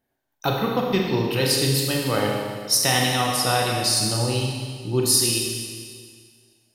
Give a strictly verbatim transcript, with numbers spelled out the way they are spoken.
A group of people dressed in swimwear standing outside in a snowy, woodsy